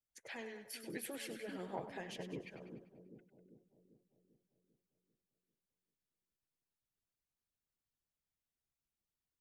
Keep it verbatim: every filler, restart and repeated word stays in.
看出出是不是很好看？山顶上